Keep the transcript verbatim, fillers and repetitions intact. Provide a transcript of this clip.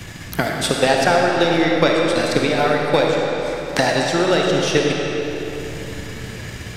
All right, so that's our linear equation. So that's going to be our equation. That is the relationship